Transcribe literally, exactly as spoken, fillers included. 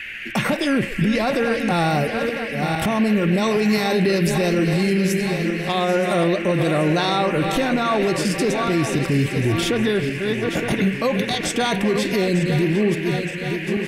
Other, the other uh, uh, calming or mellowing additives that are used are, are or that are allowed are caramel, which is just basically sugar, oak extract, which in the rules